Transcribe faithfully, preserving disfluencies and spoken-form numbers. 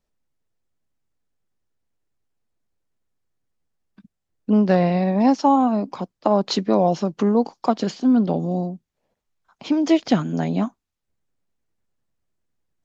근데 회사에 갔다 집에 와서 블로그까지 쓰면 너무 힘들지 않나요?